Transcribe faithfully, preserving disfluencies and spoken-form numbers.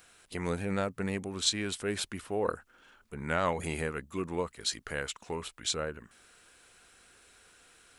Gimlet had not been able to see his face before, but now he had a good look as he passed close beside him.